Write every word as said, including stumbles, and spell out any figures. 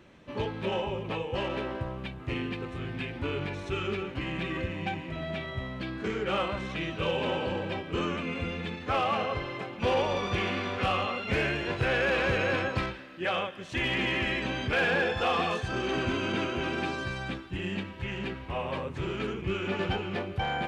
心を一つに結び、暮らしの文化盛り上げて躍進目指す、息弾む